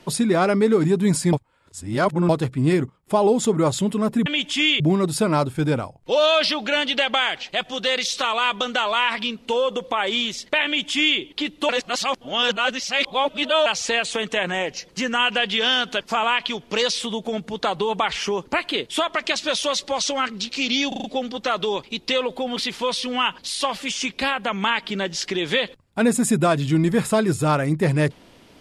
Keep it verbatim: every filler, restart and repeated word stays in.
auxiliar a melhoria do ensino. E a Bruno Walter Pinheiro falou sobre o assunto na tribuna do Senado Federal. Hoje o grande debate é poder instalar a banda larga em todo o país, permitir que todas as comunidades tenham acesso à internet. De nada adianta falar que o preço do computador baixou. Para quê? Só para que as pessoas possam adquirir o computador e tê-lo como se fosse uma sofisticada máquina de escrever? A necessidade de universalizar a internet